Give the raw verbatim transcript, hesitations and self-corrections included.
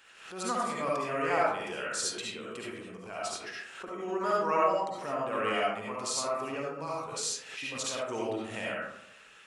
There's nothing about the Ariadne there, said Tito, giving him the passage. But you will remember I want the crowned Ariadne by the side of the young Bacchus. She must have golden hair.